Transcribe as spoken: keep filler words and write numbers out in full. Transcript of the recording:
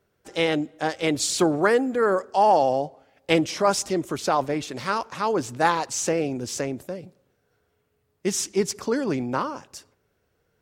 and uh, and surrender all and trust him for salvation. How how is that saying the same thing? It's it's clearly not.